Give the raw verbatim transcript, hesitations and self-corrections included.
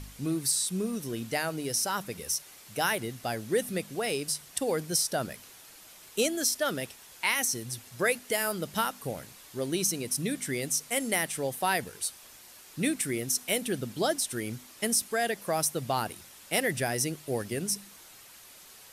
moves smoothly down the esophagus, guided by rhythmic waves toward the stomach. In the stomach, acids break down the popcorn, releasing its nutrients and natural fibers. Nutrients enter the bloodstream and spread across the body, energizing organs